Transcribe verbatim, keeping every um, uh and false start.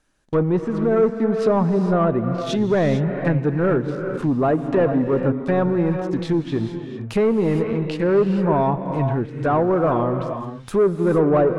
When Missus Merrithew saw him nodding, she rang, and the nurse, who like Debbie was a family institution, came in and carried him off in her stalwart arms to his little white